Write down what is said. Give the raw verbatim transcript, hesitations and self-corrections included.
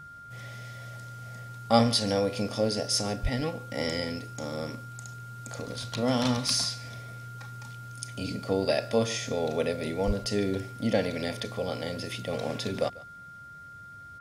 Um, so now we can close that side panel and um, call this grass. You can call that bush or whatever you wanted to. You don't even have to call it names if you don't want to, but